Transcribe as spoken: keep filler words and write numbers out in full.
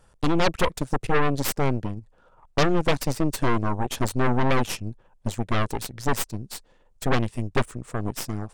In an object of the pure understanding, only that is internal which has no relation, as regards its existence, to anything different from itself.